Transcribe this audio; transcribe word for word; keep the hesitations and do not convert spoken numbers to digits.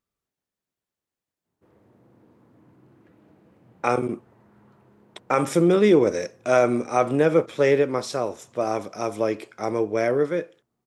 I'm I'm familiar with it. Um, I've never played it myself, but I've I've like I'm aware of it.